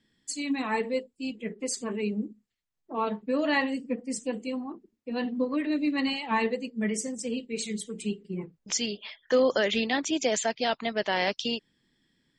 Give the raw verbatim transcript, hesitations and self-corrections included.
इसलिए मैं आयुर्वेद की प्रैक्टिस कर रही हूँ और प्योर आयुर्वेदिक प्रैक्टिस करती हूँ। इवन कोविड में भी मैंने आयुर्वेदिक मेडिसिन से ही पेशेंट्स को ठीक किया। जी, तो रीना जी, जैसा कि आपने बताया कि